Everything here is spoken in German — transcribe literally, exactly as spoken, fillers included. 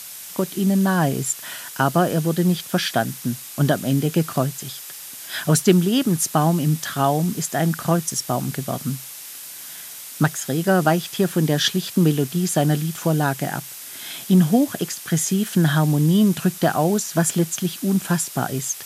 Gott ihnen nahe ist, aber er wurde nicht verstanden und am Ende gekreuzigt. Aus dem Lebensbaum im Traum ist ein Kreuzesbaum geworden. Max Reger weicht hier von der schlichten Melodie seiner Liedvorlage ab. In hochexpressiven Harmonien drückt er aus, was letztlich unfassbar ist.